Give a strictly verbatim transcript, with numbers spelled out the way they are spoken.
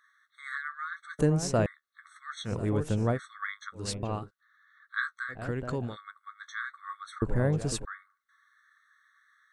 Within sight, unfortunately within rifle range of the spot, at that critical moment when the Jaguar was preparing to spring.